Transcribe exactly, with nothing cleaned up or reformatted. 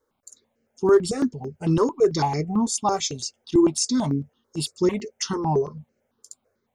For example, a note with diagonal slashes through its stem is played tremolo.